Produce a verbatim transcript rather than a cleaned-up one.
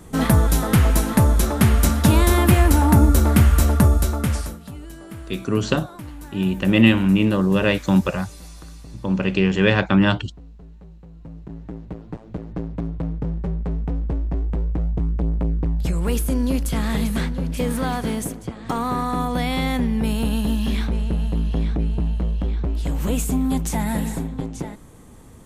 que cruza, y también es un lindo lugar ahí como para, como para que lo lleves a caminar tus. You're wasting your time, his love is all in me. You're wasting your time.